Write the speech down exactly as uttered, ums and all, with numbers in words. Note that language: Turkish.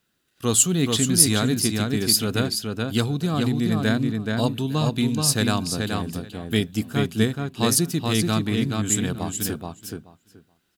Resul-i Ekrem'i ziyaret ettikleri sırada, sırada Yahudi alimlerinden Abdullah bin Selam da geldi ve dikkatle Hazreti Peygamber'in yüzüne baktı.